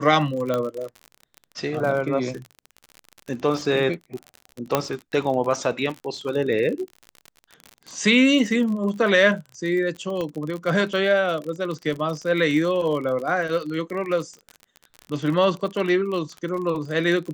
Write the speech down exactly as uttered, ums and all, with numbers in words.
ramo, la verdad. Sí, ah, la verdad, sí. Entonces, entonces, ¿usted como pasatiempo suele leer? Sí, sí, me gusta leer. Sí, de hecho, como digo, cada ocho ya es de los que más he leído, la verdad. Yo creo los, los primeros cuatro libros los, creo los he leído